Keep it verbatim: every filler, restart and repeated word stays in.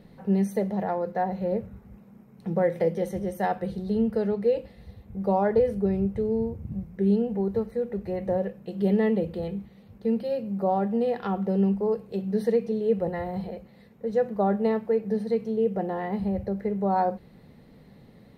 से भरा होता है, बट जैसे जैसे आप हीलिंग करोगे, God is going to bring both of you together again and again, क्योंकि गॉड ने आप दोनों को एक दूसरे के लिए बनाया है। तो जब गॉड ने आपको एक दूसरे के लिए बनाया है तो फिर वो आप